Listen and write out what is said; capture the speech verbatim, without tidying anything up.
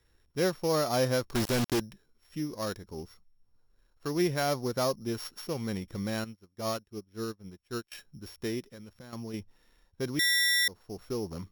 Therefore I have presented few articles. For we have without this so many commands of God to observe in the church, the state, and the family, that we fulfill them.